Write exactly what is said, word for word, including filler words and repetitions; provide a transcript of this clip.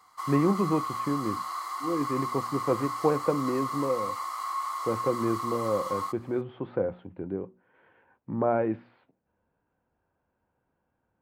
nenhum dos outros filmes ele conseguiu fazer com essa mesma, com essa mesma, com esse mesmo sucesso, entendeu? Mas